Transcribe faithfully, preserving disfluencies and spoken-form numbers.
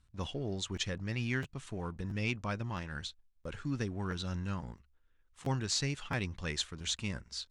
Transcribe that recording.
the holes, which had many years before been made by the miners, but who they were is unknown, formed a safe hiding place for their skins.